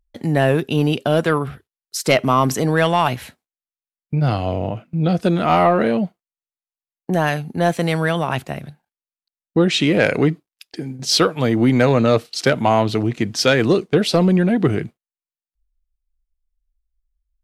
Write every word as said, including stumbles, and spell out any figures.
know any other stepmoms in real life. No, nothing I R L? No, nothing in real life, David. Where's she at? We certainly, we know enough stepmoms that we could say, look, there's some in your neighborhood.